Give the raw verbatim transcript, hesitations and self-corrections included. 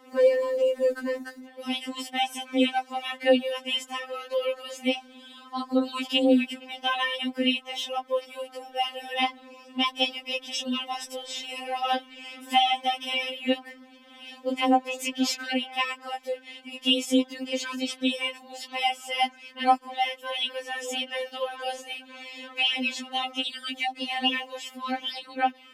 Akkor úgy kinyújtjuk, mint alányunk rétes lapot nyújtunk belőle, megkenjük egy kis olvasztott sírral, feltekerjük, utána pici kis karikákat készítünk, és az is pihen húsz percet, mert akkor lehet vele igazán szépen dolgozni. Milyen is után kinyújtjuk ilyen lágos formájúra,